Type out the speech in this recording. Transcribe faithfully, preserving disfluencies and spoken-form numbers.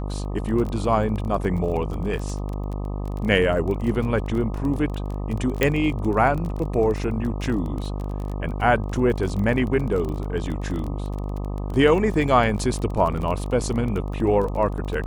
works if you had designed nothing more than this. Nay, I will even let you improve it into any grand proportion you choose, and add to it as many windows as you choose. The only thing I insist upon in our specimen of pure architecture